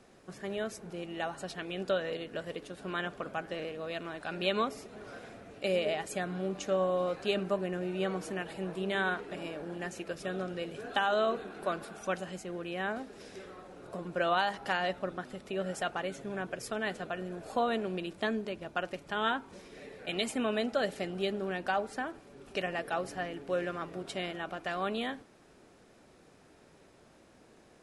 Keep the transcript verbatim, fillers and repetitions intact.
Los años del avasallamiento de los derechos humanos por parte del gobierno de Cambiemos. Eh, hacía mucho tiempo que no vivíamos en Argentina eh, una situación donde el Estado, con sus fuerzas de seguridad, comprobadas cada vez por más testigos, desaparecen una persona, desaparecen un joven, un militante que aparte estaba en ese momento defendiendo una causa, que era la causa del pueblo mapuche en la Patagonia.